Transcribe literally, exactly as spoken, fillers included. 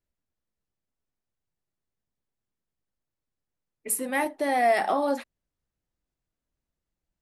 سمعت اه